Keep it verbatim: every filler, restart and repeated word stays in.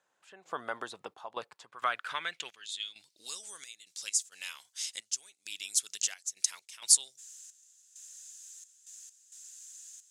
option for members of the public to provide comment over Zoom will remain in place for now, and joint meetings with the Jackson Town Council